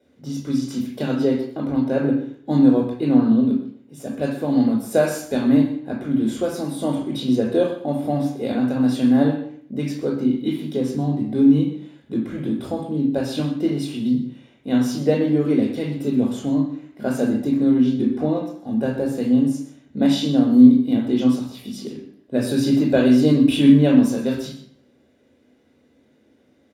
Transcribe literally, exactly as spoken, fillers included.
dispositif cardiaque implantable en Europe et dans le monde. Et sa plateforme en mode SaaS permet à plus de soixante centres utilisateurs en France et à l'international d'exploiter efficacement des données de plus de trente mille patients télésuivis et ainsi d'améliorer la qualité de leurs soins grâce à des technologies de pointe en data science, machine learning et intelligence artificielle. La société parisienne pionnière dans sa verticalité